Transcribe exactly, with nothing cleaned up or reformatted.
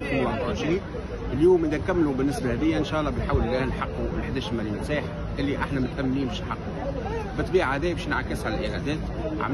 اليوم اذا كملوا بالنسبه هذه ان شاء الله بحول الله نحققوا ال إحدى عشر مليون سائح اللي احنا متاملين باش نحققوا. بالطبيعه هذا باش نعكس على الايرادات.